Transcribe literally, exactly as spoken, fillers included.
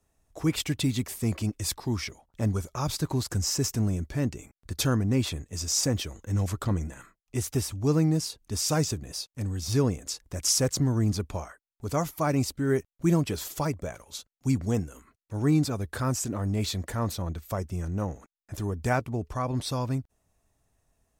Quick strategic thinking is crucial, and with obstacles consistently impending, determination is essential in overcoming them. It's this willingness, decisiveness, and resilience that sets Marines apart. With our fighting spirit, we don't just fight battles, we win them. Marines are the constant our nation counts on to fight the unknown, and through adaptable problem solving,